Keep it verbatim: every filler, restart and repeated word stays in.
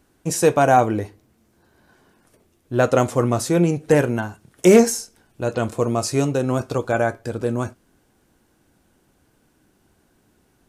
inseparable. La transformación interna es la transformación de nuestro carácter, de nuestro